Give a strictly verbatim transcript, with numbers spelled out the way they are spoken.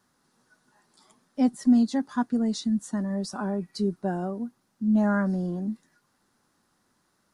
Its major population centers are Dubbo, Narromine.